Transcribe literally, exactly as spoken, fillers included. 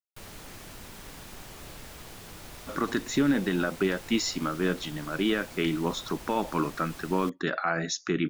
La protezione della Beatissima Vergine Maria, che il vostro popolo tante volte ha esperimentato